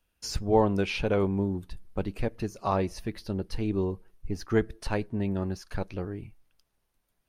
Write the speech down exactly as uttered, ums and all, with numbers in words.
sworn the shadow moved, but he kept his eyes fixed on the table, his grip tightening on his cutlery.